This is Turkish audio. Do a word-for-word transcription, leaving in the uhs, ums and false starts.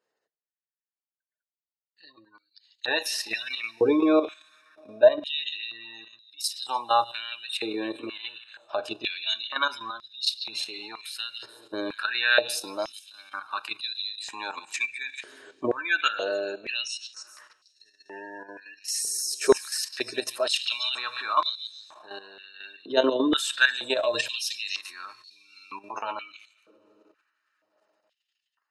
Evet yani Mourinho bence e, bir sezon daha Fenerbahçe'yi yönetmeyi hak ediyor. Yani en azından hiçbir şey yoksa e, kariyer açısından e, hak ediyor diye düşünüyorum. Çünkü Mourinho da e, biraz e, çok spekülatif açıklamalar yapıyor ama e, yani onun da Süper Lig'e alışması gerekiyor. Buranın